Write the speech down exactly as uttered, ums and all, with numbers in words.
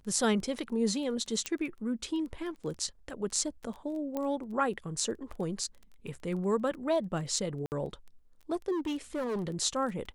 The scientific museums distribute routine pamphlets that would set the whole world right on certain points if they were but read by said world. Let them be filmed and started,